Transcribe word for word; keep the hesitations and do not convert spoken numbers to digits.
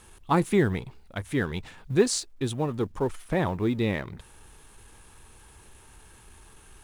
I fear me, I fear me, this is one of the profoundly damned.